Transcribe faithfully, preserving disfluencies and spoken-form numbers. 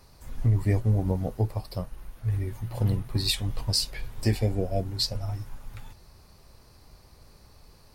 Nous verrons au moment opportun, mais vous prenez une position de principe défavorable aux salariés.